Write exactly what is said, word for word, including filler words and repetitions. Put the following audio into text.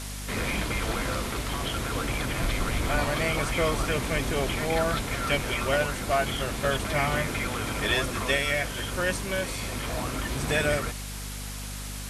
Uh, my name is Cold Steel twenty-two oh four. Attempting weather spotting for the first time. It is the day after Christmas. Instead of